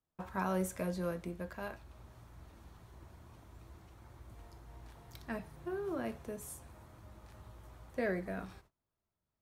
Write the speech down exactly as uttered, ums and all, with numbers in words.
I'll probably schedule a diva cut. I feel like this, there we go.